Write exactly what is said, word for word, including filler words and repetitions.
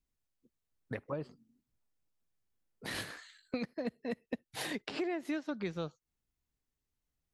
Después, qué gracioso que sos.